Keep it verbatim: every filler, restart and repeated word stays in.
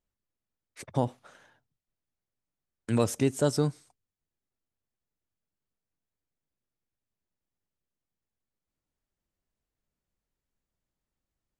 Oh, um was geht's da so?